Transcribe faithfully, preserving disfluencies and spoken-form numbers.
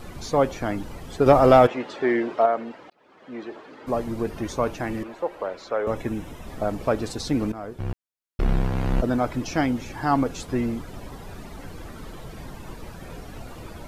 sidechain. So that allows you to um, use it like you would do sidechaining in software. So I can um, play just a single note, and then I can change how much the